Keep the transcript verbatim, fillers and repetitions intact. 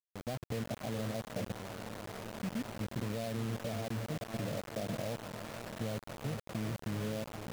nachdem auch alle Aufgaben haben. Mhm. Und sozusagen, wir haben fünfzig Aufgaben auch, die als die höher